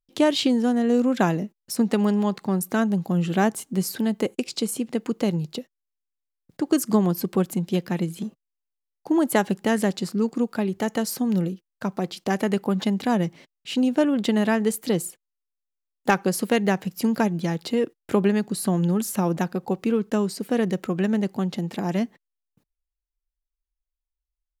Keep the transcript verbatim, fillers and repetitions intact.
chiar și în zonele rurale. Suntem în mod constant înconjurați de sunete excesiv de puternice. Tu cât zgomot suporți în fiecare zi? Cum îți afectează acest lucru calitatea somnului, capacitatea de concentrare și nivelul general de stres? Dacă suferi de afecțiuni cardiace, probleme cu somnul sau dacă copilul tău suferă de probleme de concentrare,